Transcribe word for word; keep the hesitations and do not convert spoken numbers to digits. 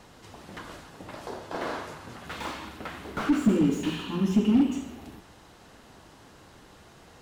This is the Quality Gate.